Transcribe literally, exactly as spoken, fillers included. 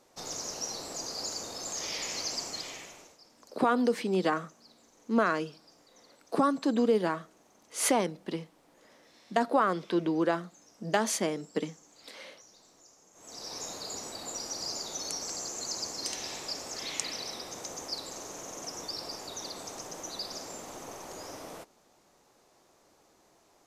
Quando finirà? Mai. Quanto durerà? Sempre. Da quanto dura? Da sempre.